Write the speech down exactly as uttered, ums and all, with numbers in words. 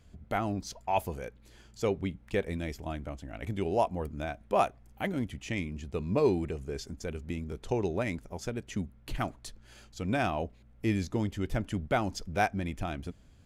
bounce off of it. So we get a nice line bouncing around. I can do a lot more than that, but I'm going to change the mode of this. Instead of being the total length, I'll set it to count. So now it is going to attempt to bounce that many times.